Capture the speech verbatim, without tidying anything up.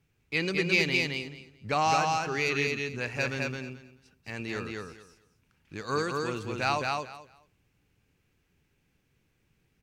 In the, In the beginning, beginning, God, God created, created the heaven, the heaven and, the, and earth. the earth. The earth, the earth was without, without